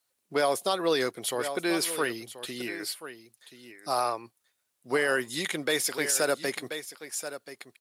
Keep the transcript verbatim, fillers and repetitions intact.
Well, it's not really open source, well, but it is really free source, to use. It is free to use. Um, where um, you can basically set up a basically set up a computer.